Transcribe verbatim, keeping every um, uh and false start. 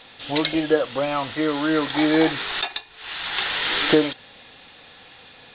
We'll get it up brown here real good.